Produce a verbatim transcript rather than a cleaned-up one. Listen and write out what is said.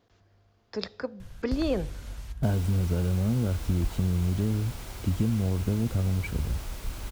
Только, блин. از نظر من وقتی یکی میمیره دیگه مرده و تموم شده.